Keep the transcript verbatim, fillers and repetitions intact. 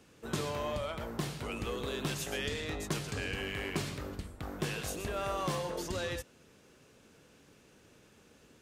Where loneliness fades to pain, there's no place.